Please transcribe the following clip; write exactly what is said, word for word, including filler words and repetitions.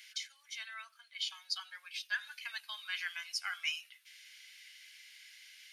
two general conditions under which thermochemical measurements are made.